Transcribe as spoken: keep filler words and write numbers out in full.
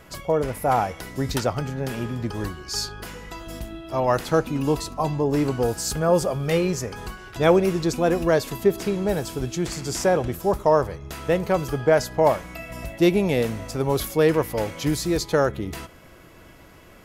This part of the thigh reaches one hundred eighty degrees. Oh, our turkey looks unbelievable. It smells amazing. Now we need to just let it rest for fifteen minutes for the juices to settle before carving. Then comes the best part, digging in to the most flavorful, juiciest turkey